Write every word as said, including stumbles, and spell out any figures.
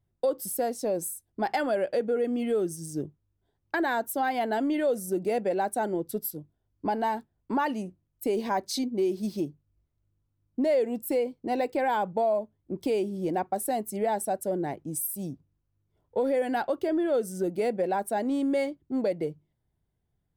otu Celsius ma enwere obere mmiri ozuzo. A na-atụ anya na mmiri ozuzo ga-ebelata n'ụtụtụ mana maliteghachi n'ehihie, na-erute n'elekere abụọ nke ehihie na pasentị iri asatọ na isii. Ohere na oke mmiri ozuzo ga-ebelata n'ime mgbede